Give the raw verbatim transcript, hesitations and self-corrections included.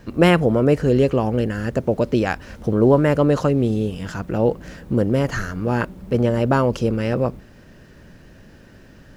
แม่ผมไม่เคยเรียกร้องเลยนะแต่ปกติอ่ะผมรู้ว่าแม่ก็ไม่ค่อยมีครับแล้วเหมือนแม่ถามว่าเป็นยังไงบ้างโอเคไหมแบบ